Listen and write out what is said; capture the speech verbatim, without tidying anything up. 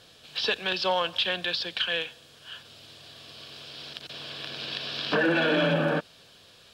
Cette maison est pleine de secrets.